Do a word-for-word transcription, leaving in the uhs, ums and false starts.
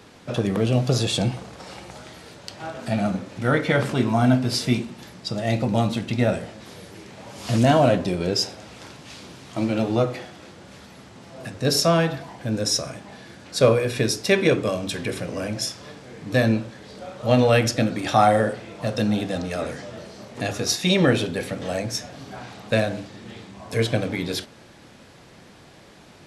To the original position, and I'm very carefully line up his feet so the ankle bones are together. And now what I do is I'm going to look at this side and this side. So if his tibia bones are different lengths, then one leg's going to be higher at the knee than the other. And if his femurs are different lengths, then there's going to be just